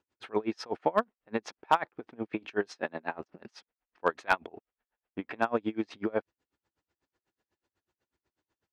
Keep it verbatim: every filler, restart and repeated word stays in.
released so far, and it's packed with new features and announcements. For example, you can now use U F